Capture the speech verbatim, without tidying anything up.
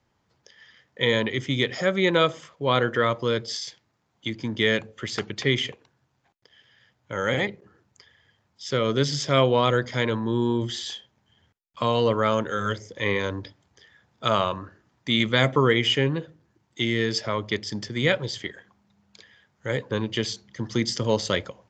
And if you get heavy enough water droplets, you can get precipitation. All right. So this is how water kind of moves all around Earth, and um, the evaporation is how it gets into the atmosphere, right? Then it just completes the whole cycle.